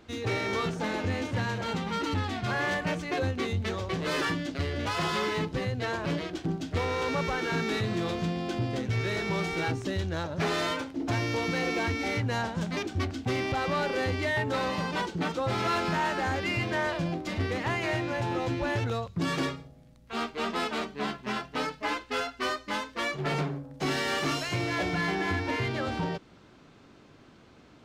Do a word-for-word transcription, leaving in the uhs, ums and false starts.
Iremos a rezar, ha nacido el niño, sin pena, como panameños, tendremos la cena, a comer gallina y pavo relleno, con torta de harina que hay en nuestro pueblo.